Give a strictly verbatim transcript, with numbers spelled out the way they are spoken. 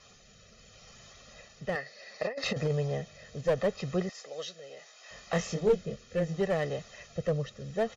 Да, раньше для меня задачи были сложные, а сегодня разбирали, потому что завтра